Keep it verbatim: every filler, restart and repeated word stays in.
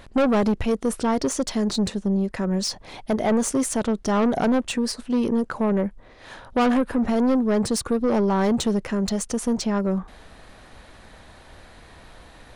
Nobody paid the slightest attention to the newcomers, and Annesley settled down unobtrusively in a corner, while her companion went to scribble a line to the Countess de Santiago.